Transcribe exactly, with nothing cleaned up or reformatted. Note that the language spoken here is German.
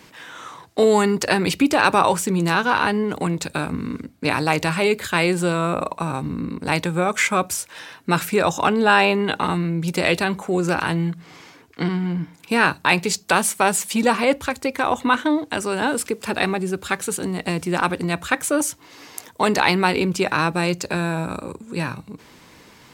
Und ähm, ich biete aber auch Seminare an und ähm, ja, leite Heilkreise, ähm, leite Workshops, mache viel auch online, ähm, biete Elternkurse an. Ähm, ja, eigentlich das, was viele Heilpraktiker auch machen. Also ne, es gibt halt einmal diese Praxis, in, äh, diese Arbeit in der Praxis und einmal eben die Arbeit, äh, ja,